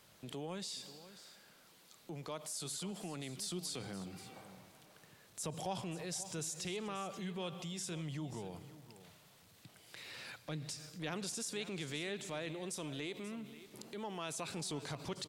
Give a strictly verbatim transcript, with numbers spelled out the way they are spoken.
durch, um Gott zu suchen und ihm zuzuhören. Zerbrochen ist das Thema über diesem Jugo. Und wir haben das deswegen gewählt, weil in unserem Leben immer mal Sachen so kaputt